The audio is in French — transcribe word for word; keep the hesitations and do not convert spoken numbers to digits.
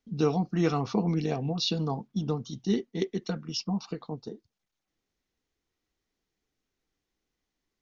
de remplir un formulaire mentionnant identité et établissement fréquenté.